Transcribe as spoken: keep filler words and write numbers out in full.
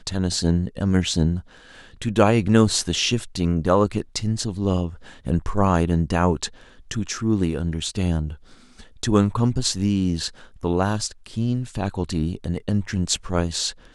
Tennyson, Emerson, to diagnose the shifting, delicate tints of love and pride and doubt, to truly understand. To encompass these, the last keen faculty and entrance price,